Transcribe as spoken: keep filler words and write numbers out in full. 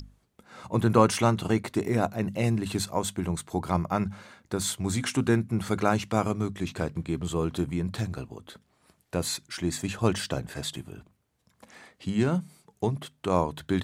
Und in Deutschland regte er ein ähnliches Ausbildungsprogramm an, das Musikstudenten vergleichbare Möglichkeiten geben sollte wie in Tanglewood, das Schleswig-Holstein-Festival. Hier und dort bildete